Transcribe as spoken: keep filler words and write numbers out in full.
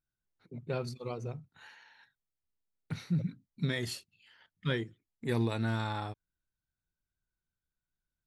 جبتها بسرعة صح؟ ماشي. طيب يلا أنا.